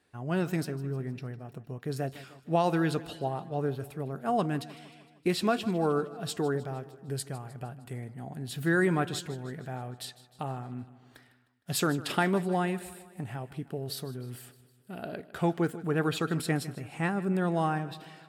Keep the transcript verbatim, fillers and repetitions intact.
Now, one of the things I really enjoy about the book is that while there is a plot, while there's a thriller element, it's much more a story about this guy, about Daniel. And it's very much a story about um, a certain time of life and how people sort of uh, cope with whatever circumstance that they have in their lives,